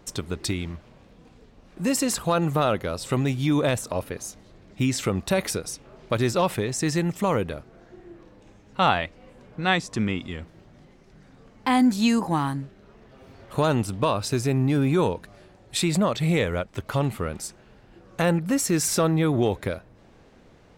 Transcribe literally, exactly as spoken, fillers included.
rest of the team. This is Juan Vargas from the U S office. He's from Texas, but his office is in Florida. Hi, nice to meet you. And you, Juan. Juan's boss is in New York. She's not here at the conference. And this is Sonia Walker.